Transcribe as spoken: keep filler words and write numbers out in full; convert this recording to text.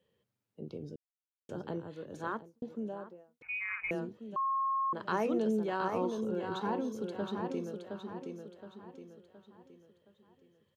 In dem Sinne. Ein also Ratsuchender, der seine eigenen ja auch Entscheidungen zu treffen, indem er